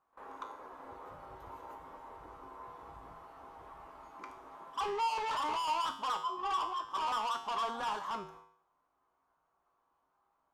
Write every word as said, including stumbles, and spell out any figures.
الله الله أكبر الله أكبر الله أكبر ولله الحمد.